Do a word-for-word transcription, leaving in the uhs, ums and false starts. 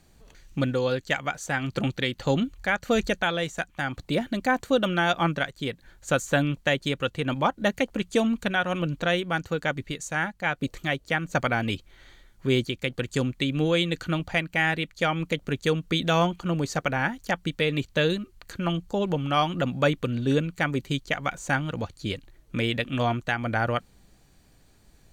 Mình đồ chạm vạ sang trong trì thúng, cá thưa cho ta lây sạ tam tía, nên cá thưa đầm nào on trạ chiết, sật sân tay chia protein bot đã cáchประชุม คณะ រដ្ឋមន្ត្រី បាន ធ្វើ ការ ពិភាក្សា កាល ពី ថ្ងៃ ច័ន្ទ សប្តាហ៍ នេះ វា ជា កិច្ច ប្រជុំ ទី មួយ នៅ ក្នុង ផែន ការ រៀបចំ កិច្ច ប្រជុំ ពីរ ដង ក្នុង មួយ សប្តាហ៍ ចាប់ ពី ពេល នេះ ទៅ ក្នុង គោល បំណង ដើម្បី ពន្លឿន កម្មវិធី ចាក់ វ៉ាក់សាំង របស់ ជាតិ មេ ដឹកនាំ តាម បណ្ដា រដ្ឋ